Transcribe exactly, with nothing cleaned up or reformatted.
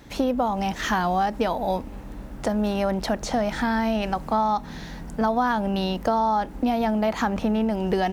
พี่บอกไงคะว่าเดี๋ยวจะมีเงินชดเชยให้แล้วก็ระหว่างนี้ก็เนี่ยยังได้ทำที่นี่หนึ่งเดือน